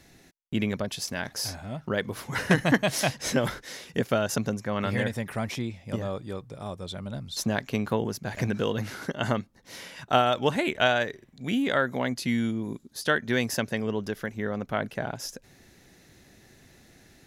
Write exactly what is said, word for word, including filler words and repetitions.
eating a bunch of snacks uh-huh. right before. So if uh, something's going you on hear there. anything crunchy, you'll yeah. know, you'll, oh, those M and M's. Snack King Cole is back yeah. in the building. um, uh, well, hey, uh, we are going to start doing something a little different here on the podcast.